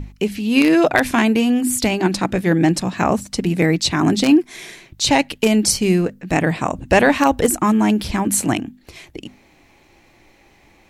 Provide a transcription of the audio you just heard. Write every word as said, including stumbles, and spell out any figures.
If you are finding staying on top of your mental health to be very challenging, check into BetterHelp. BetterHelp is online counseling. The